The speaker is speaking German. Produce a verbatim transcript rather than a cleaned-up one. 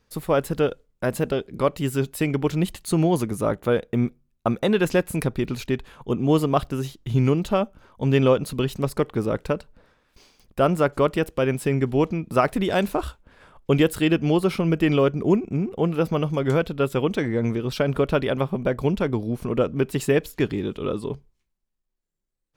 so vor, als hätte, als hätte Gott diese zehn Gebote nicht zu Mose gesagt, weil im, am Ende des letzten Kapitels steht, und Mose machte sich hinunter, um den Leuten zu berichten, was Gott gesagt hat. Dann sagt Gott jetzt bei den zehn Geboten, sagte die einfach, und jetzt redet Mose schon mit den Leuten unten, ohne dass man nochmal gehört hat, dass er runtergegangen wäre. Es scheint, Gott hat die einfach vom Berg runtergerufen oder mit sich selbst geredet oder so.